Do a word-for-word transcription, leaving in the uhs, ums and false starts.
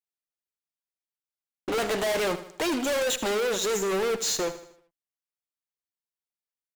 Благодарю, ты делаешь мою жизнь лучше.